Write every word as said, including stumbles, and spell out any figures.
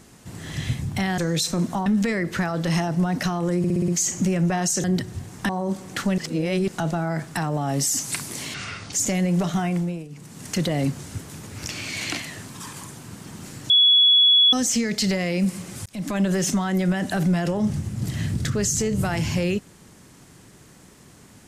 And from all, I'm very proud to have my colleagues, the ambassador, and all twenty-eight of our allies standing behind me today. I was here today in front of this monument of metal, twisted by hate,